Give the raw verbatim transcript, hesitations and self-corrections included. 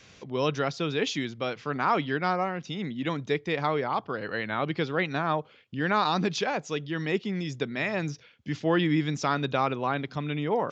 we'll address those issues. But for now, you're not on our team. You don't dictate how we operate right now, because right now you're not on the Jets. Like, you're making these demands before you even sign the dotted line to come to New York.